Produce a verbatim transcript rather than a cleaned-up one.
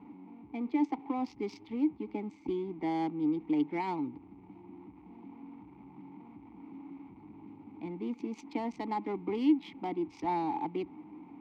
And just across the street, you can see the mini playground. And this is just another bridge, but it's uh, a bit